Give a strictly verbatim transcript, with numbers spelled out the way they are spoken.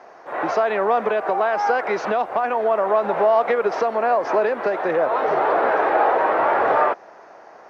Deciding to run, but at the last second, he says, no, I don't want to run the ball. Give it to someone else. Let him take the hit.